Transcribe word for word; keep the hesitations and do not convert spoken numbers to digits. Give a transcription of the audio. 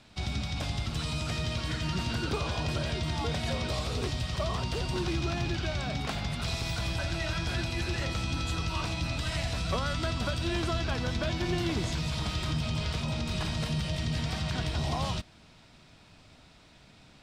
Oh man, that's so gnarly! Oh, I can't believe you landed that! I mean, I'm gonna do this! You jump off and land! Alright, remember, bend your knees on your back, man, bend your knees! Oh.